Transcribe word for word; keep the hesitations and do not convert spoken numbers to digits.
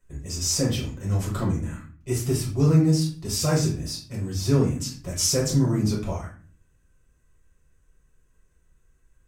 is essential in overcoming them. It's this willingness, decisiveness, and resilience that sets Marines apart.